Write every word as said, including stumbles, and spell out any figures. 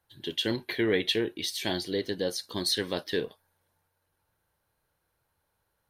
The term "curator" is translated as "conservateur".